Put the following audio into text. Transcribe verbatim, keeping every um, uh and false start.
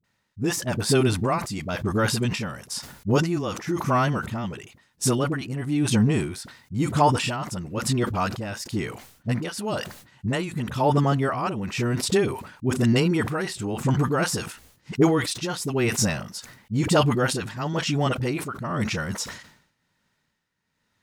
This episode is brought to you by Progressive Insurance. Whether you love true crime or comedy, celebrity interviews or news, you call the shots on what's in your podcast queue. And guess what? Now you can call them on your auto insurance too, with the Name Your Price tool from Progressive. It works just the way it sounds. You tell Progressive how much you want to pay for car insurance,